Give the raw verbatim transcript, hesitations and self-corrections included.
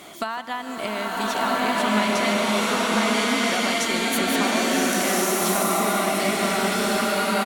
war dann, äh, wie ich auch eben schon meinte, meine Jugendarbeit hier im C V. Ich war früher selber